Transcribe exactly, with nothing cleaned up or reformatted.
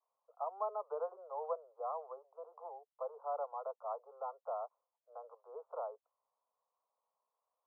ಅಮ್ಮನ ಬೆರಳಿನ ನೋವನ್ ಯಾವ ವೈದ್ಯರಿಗೂ ಪರಿಹಾರ ಮಾಡಕ್ಕಾಗಿಲ್ಲ ಅಂತ ನಂಗೆ ಬೇಸರ ಆಯ್ತು.